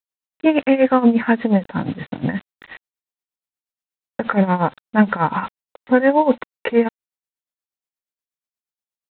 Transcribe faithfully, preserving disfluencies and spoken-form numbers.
で映画を見始めたんですよね。だからなんかそれをケア